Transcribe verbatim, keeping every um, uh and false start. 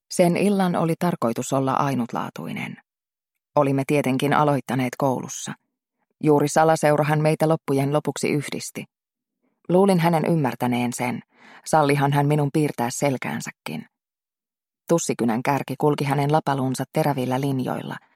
Sen illan oli tarkoitus olla ainutlaatuinen. Olimme tietenkin aloittaneet koulussa. Juuri salaseurahan meitä loppujen lopuksi yhdisti. Luulin hänen ymmärtäneen sen, sallihan hän minun piirtää selkäänsäkin. Tussikynän kärki kulki hänen lapalunsa terävillä linjoilla,